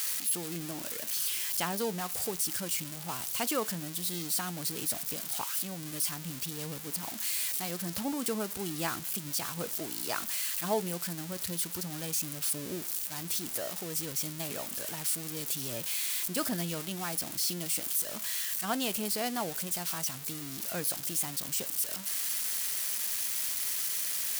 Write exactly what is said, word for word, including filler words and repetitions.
做运动的人。假如说我们要扩及客群的话，它就有可能就是商业模式的一种变化，因为我们的产品 T A 会不同，那有可能通路就会不一样，定价会不一样，然后我们有可能会推出不同类型的服务，软体的或者是有些内容的来服务这些 T A， 你就可能有另外一种新的选择，然后你也可以说，哎，那我可以再发想第二种、第三种选择。